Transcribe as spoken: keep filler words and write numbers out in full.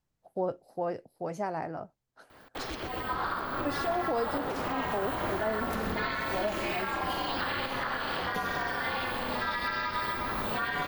活活活下来了。就生活就很像狗屎，但是他们活得很开心。